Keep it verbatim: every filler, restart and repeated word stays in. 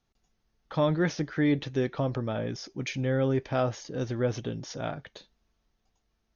Congress agreed to the compromise, which narrowly passed as a Residence Act.